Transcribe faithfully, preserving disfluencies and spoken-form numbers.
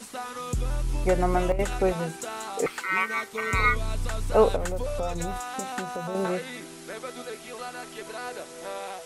Eu não mandei as coisas. Oh, olha só, não sei se